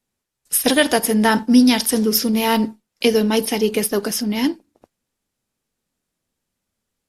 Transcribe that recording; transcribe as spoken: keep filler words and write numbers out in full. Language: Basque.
Zer gertatzen da min hartzen duzunean edo emaitzarik ez daukazunean?